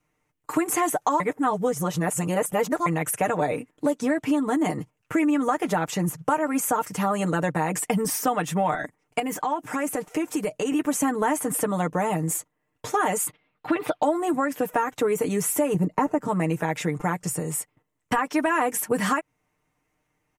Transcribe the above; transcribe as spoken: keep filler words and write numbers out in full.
Quince has all your next getaway, like European linen, premium luggage options, buttery soft Italian leather bags, and so much more. And is all priced at fifty to eighty percent less than similar brands. Plus, Quince only works with factories that use safe and ethical manufacturing practices. Pack your bags with high...